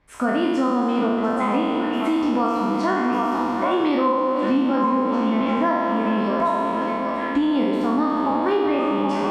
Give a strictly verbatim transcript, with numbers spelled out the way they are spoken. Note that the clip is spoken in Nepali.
गरी जब मेरो पछाडि सिट बस हुन्छ म सधैँ मेरो रिभर भ्यू एरियातिर हेर्ने गर्छु। तिनीहरूसँग